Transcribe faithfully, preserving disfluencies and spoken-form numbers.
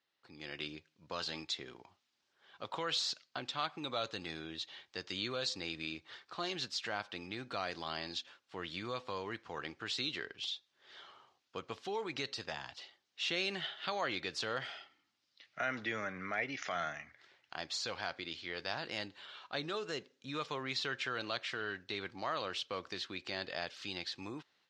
community buzzing too. Of course, I'm talking about the news that the U S Navy claims it's drafting new guidelines for U F O reporting procedures. But before we get to that, Shane, how are you, good sir? I'm doing mighty fine. I'm so happy to hear that, and I know that U F O researcher and lecturer David Marler spoke this weekend at Phoenix Move.